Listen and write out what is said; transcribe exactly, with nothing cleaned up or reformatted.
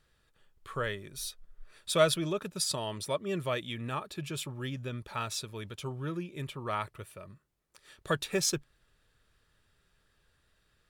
Praise. So as we look at the Psalms, let me invite you not to just read them passively, but to really interact with them. Participate.